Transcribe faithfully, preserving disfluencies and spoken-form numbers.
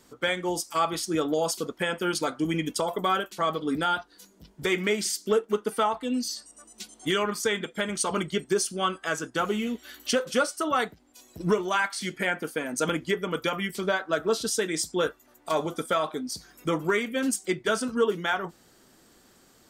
The Bengals, obviously a loss for the Panthers. Like, do we need to talk about it? Probably not. They may split with the Falcons. You know what I'm saying? Depending. So I'm going to give this one as a W. Just, just to, like, relax you Panther fans. I'm going to give them a W for that. Like, let's just say they split uh, with the Falcons. The Ravens, it doesn't really matter